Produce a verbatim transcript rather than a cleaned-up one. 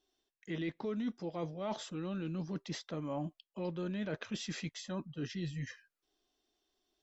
Il est connu pour avoir, selon le Nouveau Testament, ordonné la crucifixion de Jésus.